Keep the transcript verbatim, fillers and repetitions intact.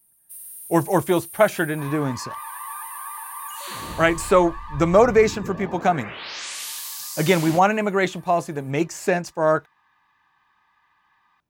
or, or feels pressured into doing so. Right? So the motivation for people coming. Again, we want an immigration policy that makes sense for our